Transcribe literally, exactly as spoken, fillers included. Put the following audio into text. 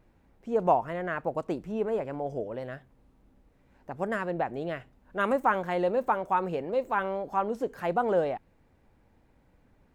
พี่จะบอกให้นะนาปกติพี่ไม่อยากจะโมโหเลยนะแต่เพราะนาเป็นแบบนี้ไงนาไม่ฟังใครเลยไม่ฟังความเห็นไม่ฟังความรู้สึกใครบ้างเลยอ่ะ